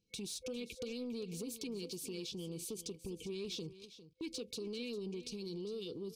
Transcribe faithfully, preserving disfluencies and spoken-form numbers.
to strike down the existing legislation on assisted procreation, which up till now under Tony Law was